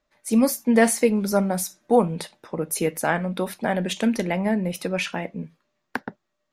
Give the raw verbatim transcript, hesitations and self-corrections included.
Sie mussten deswegen besonders „bunt“ produziert sein und durften eine bestimmte Länge nicht überschreiten.